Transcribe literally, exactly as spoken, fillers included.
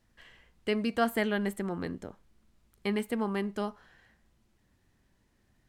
Te invito a hacerlo en este momento. En este momento,